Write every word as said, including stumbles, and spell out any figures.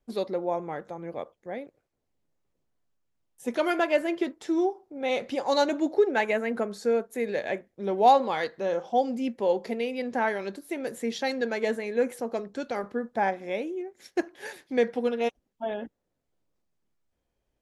vous autres, le Walmart en Europe, right? C'est comme un magasin qui a tout, mais... Puis on en a beaucoup de magasins comme ça, tu sais, le, le Walmart, le Home Depot, Canadian Tire, on a toutes ces, ces chaînes de magasins-là qui sont comme toutes un peu pareilles, mais pour une raison... euh,